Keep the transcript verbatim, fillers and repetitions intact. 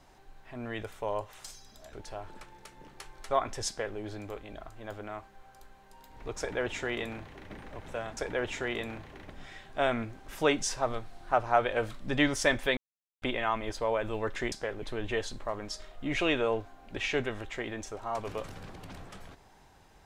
Henry the Fourth to attack. Don't anticipate losing, but you know, you never know. Looks like they're retreating up there. Looks like they're retreating. Um, fleets have a have a habit of they do the same thing, beat an army as well, where they'll retreat to an adjacent province. Usually they'll they should have retreated into the harbour, but